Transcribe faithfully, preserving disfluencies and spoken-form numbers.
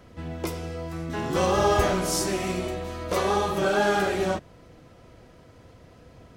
Lord, sing over your